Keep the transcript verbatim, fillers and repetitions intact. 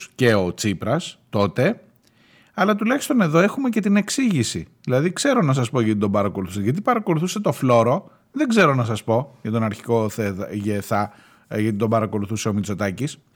και ο Τσίπρας τότε, αλλά τουλάχιστον εδώ έχουμε και την εξήγηση. Δηλαδή ξέρω να σας πω γιατί τον παρακολουθούσε. Γιατί παρακολουθούσε το Φλόρο, δεν ξέρω να σας πω για τον αρχικό θε, για, θα, γιατί τον παρακολουθούσε ο Μητσοτάκης.